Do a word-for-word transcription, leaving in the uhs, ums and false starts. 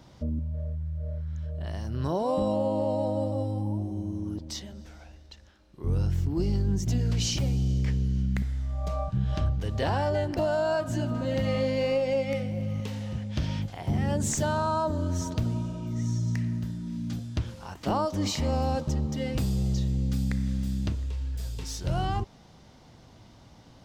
And more temperate, rough winds do shake the darling buds of May, and summer's lease I thought too short to date. So